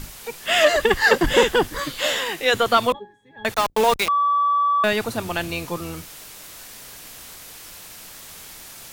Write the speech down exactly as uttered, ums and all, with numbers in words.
Ja tota, mulla aika blogi joku semmonen niin kuin